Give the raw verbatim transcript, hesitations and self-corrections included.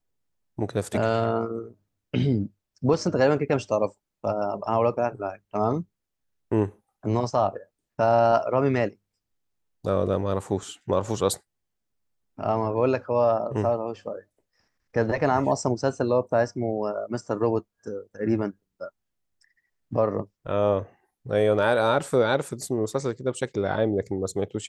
ممكن افتكر حاجة. آه... بص انت غالبا كده كده مش هتعرفه، فانا هقول لك واحد لاعب تمام. امم. ان هو صعب يعني. فرامي مالك. لا لا، ما اعرفوش ما اعرفوش اصلا. اه ما بقول لك هو امم. صعب اهو شويه. كان ده كان عامل اصلا مسلسل اللي هو بتاع اسمه آه، مستر روبوت آه، تقريبا بره. اه ايوه، انا عارف عارف عارف اسم المسلسل كده بشكل عام، لكن ما سمعتوش